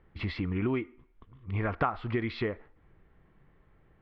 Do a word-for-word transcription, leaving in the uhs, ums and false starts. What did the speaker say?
simili. Lui in realtà suggerisce